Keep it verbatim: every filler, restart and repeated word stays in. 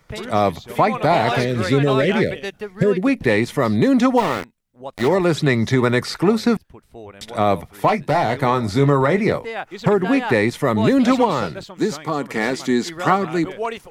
of Fight Back and Zoomer Radio. Heard weekdays from noon to one. You're listening to an exclusive of Fight Back on Zoomer Radio. Heard weekdays from noon to one. This podcast is proudly...